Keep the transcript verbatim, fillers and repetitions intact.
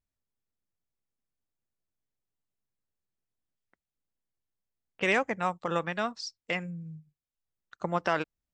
Creo que no, por lo menos en como tal.